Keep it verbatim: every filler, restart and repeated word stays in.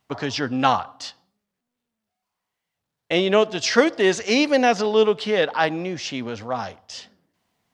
because you're not. And you know what the truth is? Even as a little kid, I knew she was right.